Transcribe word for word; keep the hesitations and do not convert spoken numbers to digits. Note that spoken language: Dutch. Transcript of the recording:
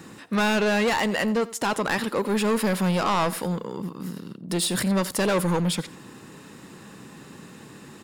Maar uh, ja, en, en dat staat dan eigenlijk ook weer zo ver van je af. Om, dus we gingen wel vertellen over homoseksualiteit.